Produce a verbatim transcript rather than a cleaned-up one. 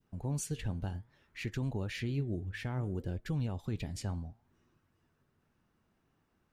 公司承办，是中国“十一五”“十二五”的重要会展项目。